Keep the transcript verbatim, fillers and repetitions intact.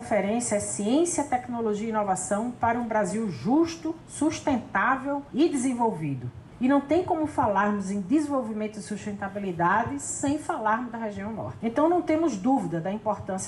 referência é ciência, tecnologia e inovação para um Brasil justo, sustentável e desenvolvido. E não tem como falarmos em desenvolvimento e sustentabilidade sem falarmos da região norte. Então não temos dúvida da importância